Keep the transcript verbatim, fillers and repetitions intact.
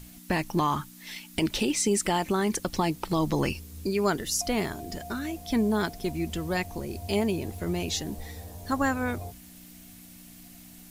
Beck Law, and K C's guidelines apply globally. You understand, I cannot give you directly any information. However,